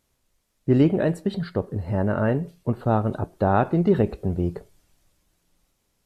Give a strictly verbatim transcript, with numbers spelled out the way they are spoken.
Wir legen einen Zwischenstopp in Herne ein und fahren ab da den direkten Weg.